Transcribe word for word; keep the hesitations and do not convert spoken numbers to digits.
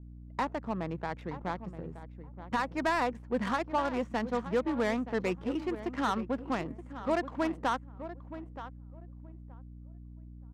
ethical manufacturing practices. Pack your bags with high-quality essentials you'll be wearing for vacations to come with Quince. Go to quince dot com.